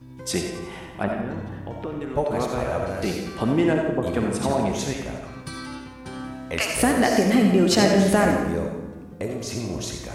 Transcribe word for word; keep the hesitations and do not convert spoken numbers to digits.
아니면 어떤 일로 돌아가야지 번민할 수밖에 없는 상황이 있을까? Cảnh sát đã tiến hành điều tra đơn giản.